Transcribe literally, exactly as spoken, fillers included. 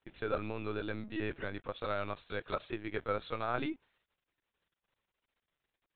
notizie dal mondo dell'N B A prima di passare alle nostre classifiche personali.